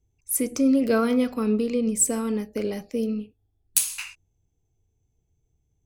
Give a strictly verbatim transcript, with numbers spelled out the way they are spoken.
Sitini gawanya kwa mbili ni sawa na thelathini.